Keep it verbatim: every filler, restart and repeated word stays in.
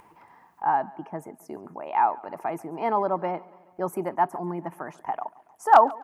uh, because it's zoomed way out. But if I zoom in a little bit, you'll see that that's only the first petal. So